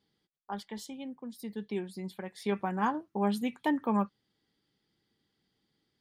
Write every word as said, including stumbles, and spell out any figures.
Els que siguin constitutius d'infracció penal o es dicten com a